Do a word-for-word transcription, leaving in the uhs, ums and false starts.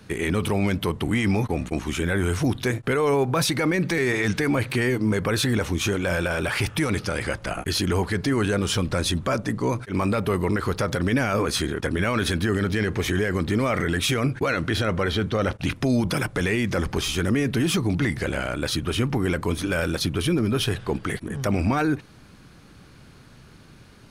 En otro momento tuvimos con, con funcionarios de Fuste, pero básicamente el tema es que me parece que la, función, la, la, la gestión está desgastada. Es decir, los objetivos ya no son tan simpáticos, el mandato de Cornejo está terminado, es decir, terminado en el sentido que no tiene posibilidad de continuar, reelección. Bueno, empiezan a aparecer todas las disputas, las peleitas, los posicionamientos, y eso complica la, la situación, porque la, la, la situación de Mendoza es compleja. Estamos mal.